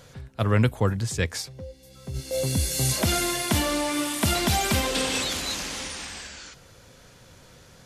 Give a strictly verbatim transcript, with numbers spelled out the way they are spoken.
at around a quarter to six.